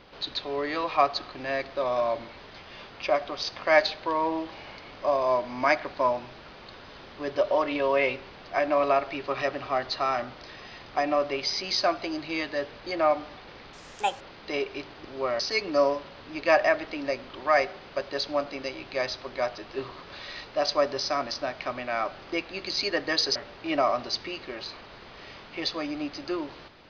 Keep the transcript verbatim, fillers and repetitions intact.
tutorial how to connect um, Traktor Scratch Pro uh, microphone with the Audio eight. I know a lot of people are having a hard time. I know they see something in here that, you know, like they it were signal, you got everything like right, but there's one thing that you guys forgot to do. That's why the sound is not coming out. They, you can see that there's a, you know, on the speakers. Here's what you need to do.